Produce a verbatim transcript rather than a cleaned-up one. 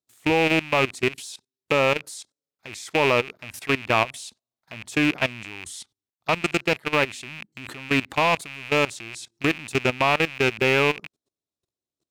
floral motifs, birds, a swallow and three doves, and two angels. Under the decoration, you can read part of the verses written to the Mare de Deo